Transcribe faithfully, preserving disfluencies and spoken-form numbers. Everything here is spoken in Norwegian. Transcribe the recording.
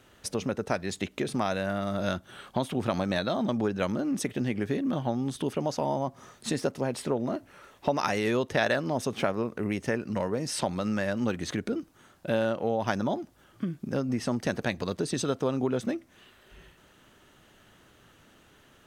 som heter Terje Stykker, som er, han sto frem i media, han bor i Drammen, sikkert en hyggelig fyr, men han sto frem og sa, synes dette var helt strålende. Han eier jo T R N, altså Travel Retail Norway, sammen med Norgesgruppen og Heinemann. Mm. De som tjente penger på dette, synes jo dette var en god løsning.